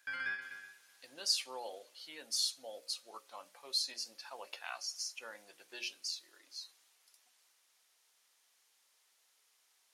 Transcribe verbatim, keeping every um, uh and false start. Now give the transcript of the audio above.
In this role, he and Smoltz worked on postseason telecasts during the Division Series.